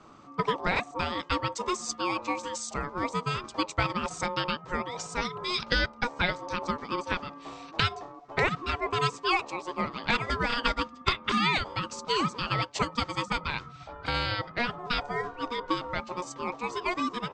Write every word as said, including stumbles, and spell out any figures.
Okay, last night I went to the Spirit Jersey Star Wars event, which by the way, Sunday Night Party signed me up a thousand times over. It was heaven. And I've never been a Spirit Jersey girl. I don't know why I got like, excuse me, I like choked up as I said that. Um, I've never really been much of a Spirit Jersey girl.